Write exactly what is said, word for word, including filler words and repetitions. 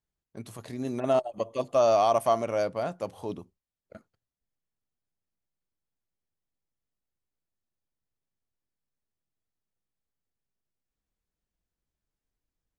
انتوا فاكرين ان انا بطلت اعرف اعمل راب؟ ها طب خدوا.